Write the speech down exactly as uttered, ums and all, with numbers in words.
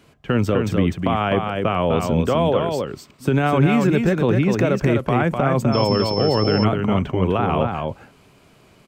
Turns out Turns to be five thousand dollars. So now, so now he's, in, a pickle. he's in a pickle. He's got to pay five thousand dollars or they're not going to allow